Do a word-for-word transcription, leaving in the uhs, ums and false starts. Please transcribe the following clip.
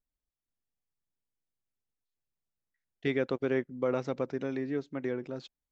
ठीक है, तो फिर एक बड़ा सा पतीला लीजिए, उसमें डेढ़ गिलास।